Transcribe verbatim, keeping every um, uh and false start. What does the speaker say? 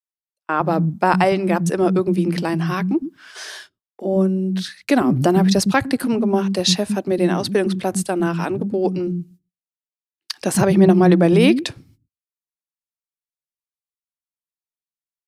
Aber bei allen gab es immer irgendwie einen kleinen Haken. Und genau, dann habe ich das Praktikum gemacht. Der Chef hat mir den Ausbildungsplatz danach angeboten. Das habe ich mir nochmal überlegt.